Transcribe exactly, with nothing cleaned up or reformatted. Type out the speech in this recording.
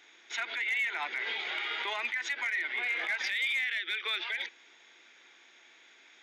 सबका यही हालात है, तो हम कैसे पढ़े अभी? सही कह रहे हैं, बिल्कुल।